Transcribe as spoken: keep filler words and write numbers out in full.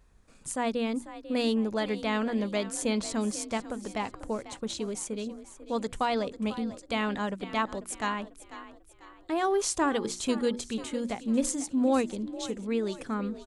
sighed Anne, laying the letter down on the red sandstone step of the back porch where she was sitting, while the twilight rained down out of a dappled sky. I always thought it was too good to be true that Missus Morgan should really come.